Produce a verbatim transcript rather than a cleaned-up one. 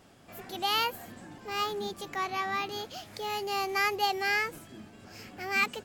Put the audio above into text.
好きです。毎日こだわり牛乳飲んでます。甘くて